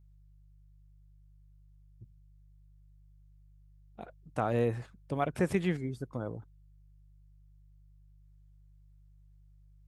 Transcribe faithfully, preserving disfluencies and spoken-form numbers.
Ah, tá, é. Tomara que você se divirta com ela.